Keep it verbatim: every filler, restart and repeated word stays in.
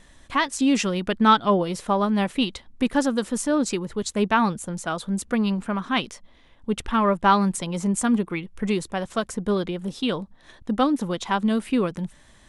Cats usually, but not always, fall on their feet because of the facility with which they balance themselves when springing from a height, which power of balancing is in some degree produced by the flexibility of the heel, the bones of which have no fewer than